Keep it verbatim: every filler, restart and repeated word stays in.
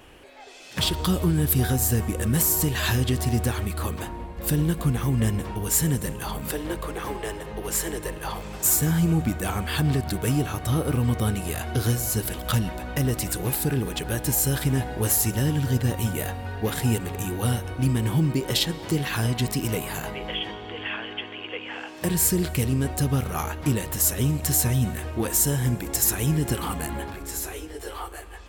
أشقاؤنا في غزة بأمس الحاجة لدعمكم، فلنكن عونا وسندا لهم فلنكن عونا وسندا لهم ساهموا بدعم حملة دبي العطاء الرمضانية غزة في القلب، التي توفر الوجبات الساخنة والسلال الغذائية وخيم الإيواء لمن هم بأشد الحاجة إليها. أرسل كلمة تبرع إلى تسعين تسعين وساهم بتسعين درهما.